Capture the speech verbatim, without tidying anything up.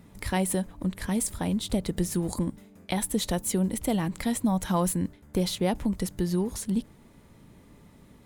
Kreise und kreisfreien Städte besuchen. Erste Station ist der Landkreis Nordhausen. Der Schwerpunkt des Besuchs liegt